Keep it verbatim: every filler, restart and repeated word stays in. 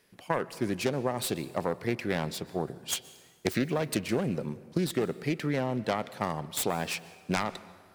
in part through the generosity of our Patreon supporters. If you'd like to join them, please go to patreon dot com slash not